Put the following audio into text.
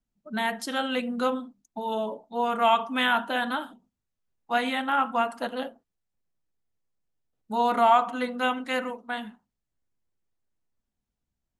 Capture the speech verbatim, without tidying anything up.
Natural लिंगम, वो वो rock में आता है ना, वही है ना आप बात कर रहे हैं? वो रॉक लिंगम के रूप में।